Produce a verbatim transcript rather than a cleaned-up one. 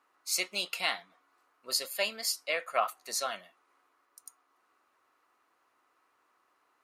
Sidney Cam was a famous aircraft designer.